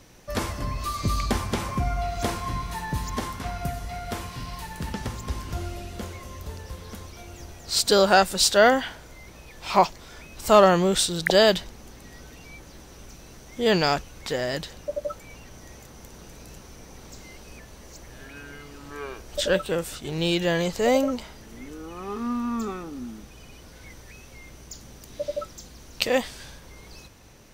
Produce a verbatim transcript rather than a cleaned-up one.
Still half a star? Ha! Huh, I thought our moose was dead. You're not dead. Check if you need anything. Okay.